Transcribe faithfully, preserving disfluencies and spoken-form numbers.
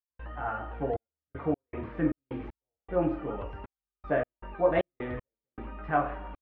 uh, for recording Symphony film scores. So what they do is tell